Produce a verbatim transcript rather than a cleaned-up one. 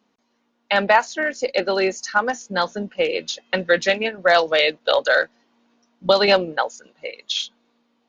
Ambassador to Italy's Thomas Nelson Page and Virginian railway builder William Nelson Page.